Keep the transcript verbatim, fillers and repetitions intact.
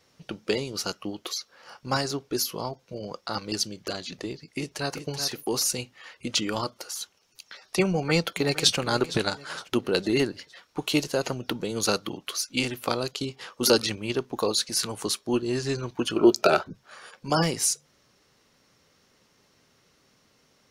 muito bem os adultos, mas o pessoal com a mesma idade dele, ele trata ele como trata... se fossem idiotas. Tem um momento que ele é questionado pela dupla dele, porque ele trata muito bem os adultos. E ele fala que os admira por causa que se não fosse por eles, eles não podiam lutar. Mas